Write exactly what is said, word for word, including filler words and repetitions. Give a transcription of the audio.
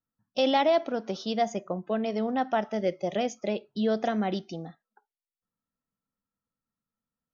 El área protegida se compone de una parte de terrestre y otra marítima.